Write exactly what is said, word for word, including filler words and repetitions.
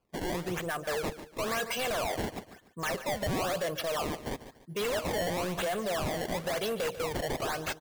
and these numbers from our panel. Michael Bonaventura, Bill Coleman, Jim Warren, Wedding Bakery Systems,